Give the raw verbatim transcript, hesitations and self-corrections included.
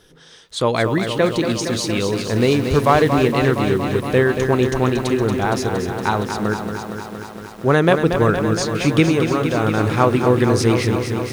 So I reached out to Easter Seals, and they provided me an interview with their twenty twenty-two ambassador, Alex Mertens. When I met with Mertens, she gave me a rundown on how the organization